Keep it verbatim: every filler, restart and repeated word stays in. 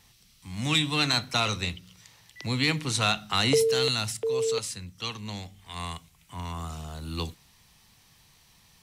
Muy buena tarde. Muy bien, pues a, ahí están las cosas en torno a, a lo